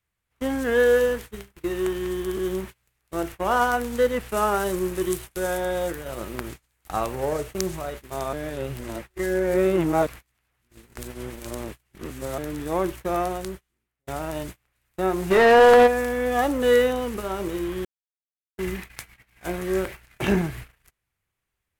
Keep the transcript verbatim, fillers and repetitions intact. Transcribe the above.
What fun did he find but his sparrow? A watching white mouse, not very much. George comes, come here and kneel by me.